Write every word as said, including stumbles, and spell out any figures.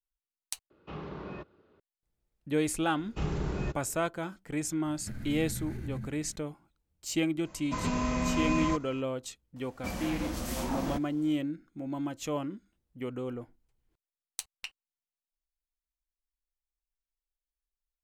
Jo-Islam, Pasaka, Krismas, Yesu, Jokristo, Chieng' Jotich, Chieng' Yudo Loch, Jo-Kafiri, Muma Manyien, Muma Machon, Jodolo.